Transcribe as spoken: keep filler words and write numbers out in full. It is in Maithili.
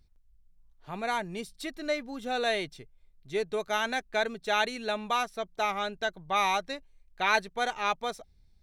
हमरा निश्चित नहि बूझल अछि जे दोकानक कर्मचारी लम्बा सप्ताहान्तक बाद काज पर आपस।